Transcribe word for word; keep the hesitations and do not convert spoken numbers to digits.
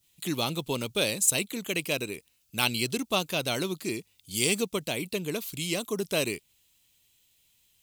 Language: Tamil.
சைக்கிள் வாங்க போனப்ப சைக்கிள் கடைக்காரரு நான் எதிர்பாக்காத அளவுக்கு ஏகப்பட்ட ஐட்டங்கள ஃப்ரீயா கொடுத்தாரு.